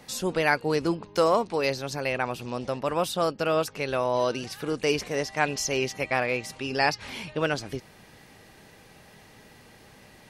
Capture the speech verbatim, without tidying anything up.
superacueducto, pues nos alegramos un montón por vosotros, que lo disfrutéis, que descanséis, que carguéis pilas y bueno, os hacéis